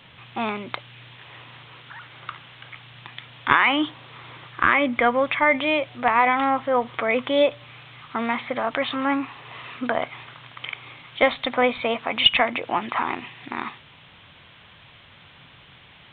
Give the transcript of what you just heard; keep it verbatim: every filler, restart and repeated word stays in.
and I I double charge it, but I don't know if it'll break it or mess it up or something. But just to play safe, I just charge it one time now.